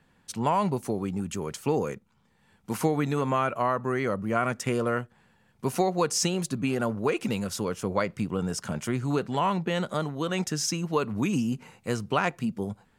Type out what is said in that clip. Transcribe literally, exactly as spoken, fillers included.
long before we knew George Floyd, before we knew Ahmaud Arbery or Breonna Taylor, before what seems to be an awakening of sorts for white people in this country who had long been unwilling to see what we, as black people,